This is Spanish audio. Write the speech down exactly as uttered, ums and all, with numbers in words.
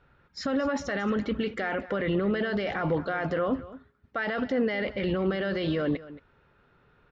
Solo bastará multiplicar por el número de Avogadro para obtener el número de Ione.